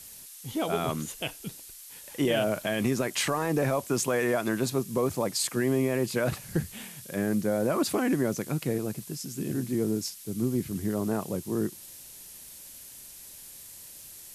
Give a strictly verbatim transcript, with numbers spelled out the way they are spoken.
Yeah, what um, was that? Yeah, yeah, and he's like trying to help this lady out, and they're just both like screaming at each other. And uh, that was funny to me. I was like, okay, like if this is the energy of this the movie from here on out, like we're